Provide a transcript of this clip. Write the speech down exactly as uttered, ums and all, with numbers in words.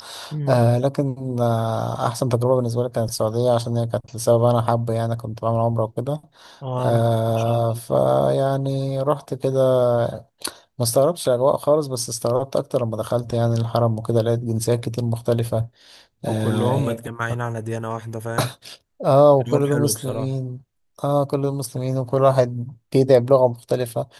مم. آه لكن آه أحسن تجربة بالنسبة لي كانت السعودية، عشان هي كانت لسبب أنا حابه، يعني كنت بعمل عمرة وكده. اه، ما شاء آه الله. فيعني رحت كده، ما استغربتش الأجواء خالص، بس استغربت أكتر لما دخلت يعني الحرم وكده، لقيت جنسيات كتير مختلفة. وكلهم آه, متجمعين على ديانة واحدة، فاهم؟ اه، الموضوع وكل دول حلو بصراحة. مسلمين. اه، كل دول مسلمين، وكل واحد بيدعي بلغة مختلفة.